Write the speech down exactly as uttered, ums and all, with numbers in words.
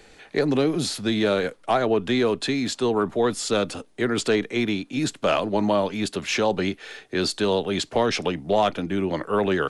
In the news, the uh, Iowa D O T still reports that Interstate eighty eastbound, one mile east of Shelby, is still at least partially blocked and due to an earlier